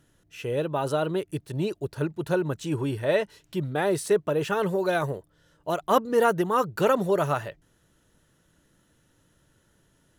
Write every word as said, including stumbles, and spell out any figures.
Share बाज़ार में इतनी उथल पुथल मची हुई है कि मैं इससे परेशान हो गया हूँ और अब मेरा दिमाग गर्म हो रहा है।